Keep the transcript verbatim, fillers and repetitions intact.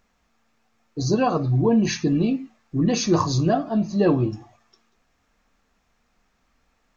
Ẓriɣ deg wannect-nni ulac lxezna am tlawin.